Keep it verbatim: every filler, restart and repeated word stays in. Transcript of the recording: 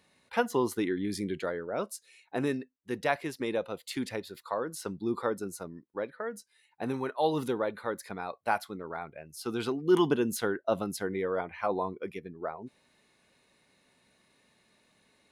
pencils that you're using to draw your routes. And then the deck is made up of two types of cards, some blue cards and some red cards. And then when all of the red cards come out, that's when the round ends. So there's a little bit insert of uncertainty around how long a given round.